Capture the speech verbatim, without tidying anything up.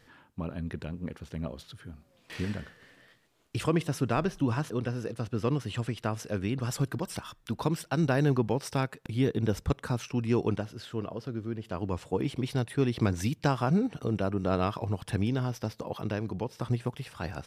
mal einen Gedanken etwas länger auszuführen. Vielen Dank. Ich freue mich, dass du da bist. Du hast, und das ist etwas Besonderes, ich hoffe, ich darf es erwähnen, du hast heute Geburtstag. Du kommst an deinem Geburtstag hier in das Podcast-Studio und das ist schon außergewöhnlich. Darüber freue ich mich natürlich. Man sieht daran, und da du danach auch noch Termine hast, dass du auch an deinem Geburtstag nicht wirklich frei hast.